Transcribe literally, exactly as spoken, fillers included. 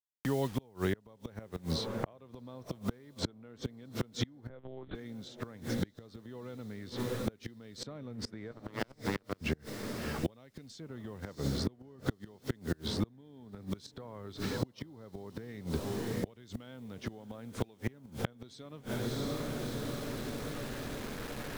your glory above the heavens. Out of the mouth of babes and nursing infants you have ordained strength because of your enemies, that you may silence the enemy and the avenger. When I consider your heavens, the work of your fingers, the moon and the stars, which you have ordained, what is man that you are mindful of him, and the Son of Man